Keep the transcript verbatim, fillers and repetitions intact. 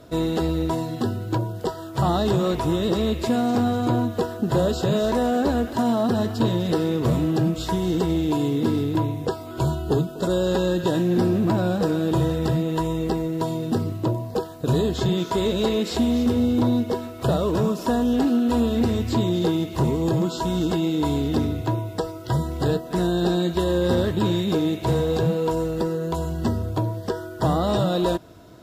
अयोध्येच्या दशरथाचे वंशी पुत्र जन्मले ऋषिकेशी कौसल्येची खुशी रत्नजडित